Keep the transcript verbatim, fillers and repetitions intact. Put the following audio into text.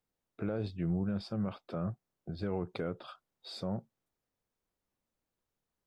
Place du Moulin Saint-Martin, zéro quatre, cent